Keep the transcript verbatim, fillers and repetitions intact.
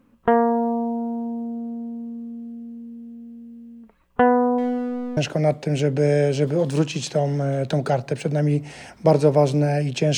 Ciężko nad tym, żeby, żeby odwrócić tą, tą kartę. Przed nami bardzo ważne i ciężkie